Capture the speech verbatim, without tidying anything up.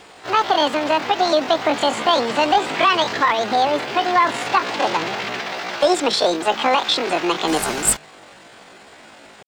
Mechanisms are pretty ubiquitous things, and this granite quarry here is pretty well stuffed with them. These machines are collections of mechanisms.